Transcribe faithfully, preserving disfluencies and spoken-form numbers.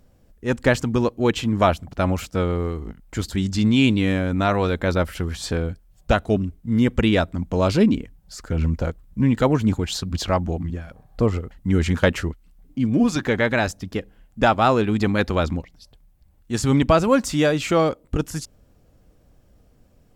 Это, конечно, было очень важно, потому что чувство единения народа, оказавшегося в таком неприятном положении, скажем так, ну, никому же не хочется быть рабом, я тоже не очень хочу. И музыка как раз-таки давала людям эту возможность. Если вы мне позволите, я еще процитирую